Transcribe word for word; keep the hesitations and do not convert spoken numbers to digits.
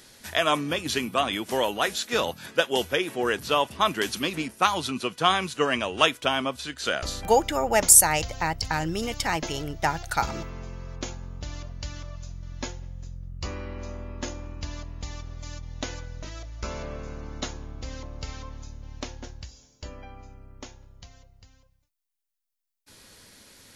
An amazing value for a life skill that will pay for itself hundreds, maybe thousands of times during a lifetime of success. Go to our website at almina typing dot com.